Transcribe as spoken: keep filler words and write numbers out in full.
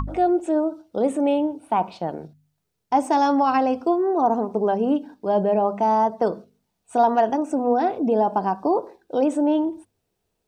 Welcome to listening section. Assalamualaikum warahmatullahi wabarakatuh. Selamat datang semua di lapak aku listening.